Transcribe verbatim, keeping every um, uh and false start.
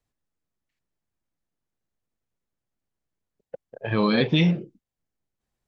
هواياتي.